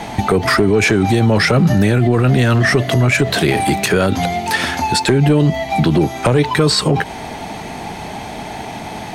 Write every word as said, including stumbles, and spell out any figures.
Upp sju och tjugo i morse, ner går den igen sjutton och tjugotre ikväll. I studion Dodo Parikas och